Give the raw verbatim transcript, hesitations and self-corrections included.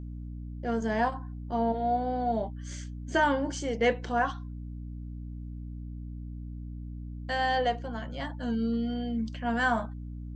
여자야? 어, 그 사람 혹시 래퍼야? 에, 래퍼는 아니야? 음, 그러면